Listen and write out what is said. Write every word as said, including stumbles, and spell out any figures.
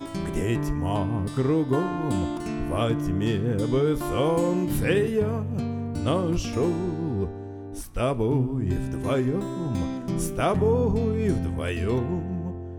Где тьма кругом, во тьме бы солнце я нашел. С тобой вдвоем, с тобой вдвоем